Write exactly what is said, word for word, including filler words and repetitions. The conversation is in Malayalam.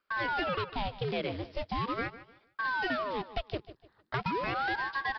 പാക്കിന്റെ രഹസ്യ